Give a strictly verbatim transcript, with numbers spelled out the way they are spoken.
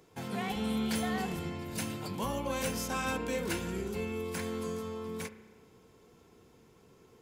I'm always happy with you.